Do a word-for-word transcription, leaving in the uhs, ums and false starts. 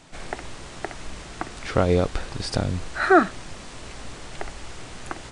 Try up this time. Huh.